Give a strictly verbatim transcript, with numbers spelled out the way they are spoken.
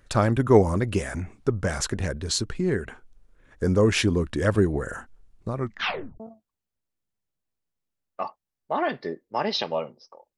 Time to go on again. The basket had disappeared. And though she looked everywhere, not a... あ、マレンってマレーシアもあるんですか?